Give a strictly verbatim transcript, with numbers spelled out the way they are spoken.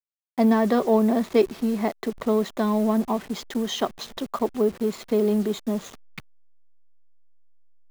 Another owner said he had to close down one of his two shops to cope with his failing business.